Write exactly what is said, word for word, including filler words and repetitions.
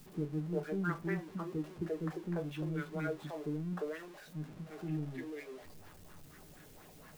pour développer une politique d'acceptation de relations de commerce entre les deux monnaie.